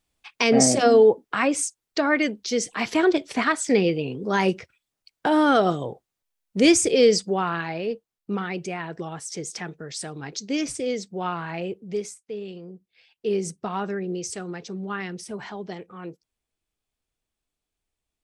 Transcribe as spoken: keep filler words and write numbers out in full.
And right. so I started just, I found it fascinating. Like, oh, this is why my dad lost his temper so much. This is why this thing is bothering me so much and why I'm so hell-bent on